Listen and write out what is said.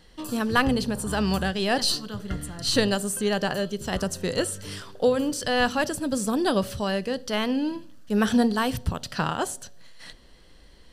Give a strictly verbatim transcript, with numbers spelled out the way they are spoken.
Wir haben lange nicht mehr zusammen moderiert. Es wird auch wieder Zeit. Schön, dass es wieder da, die Zeit dafür ist. Und äh, heute ist eine besondere Folge, denn wir machen einen Live-Podcast.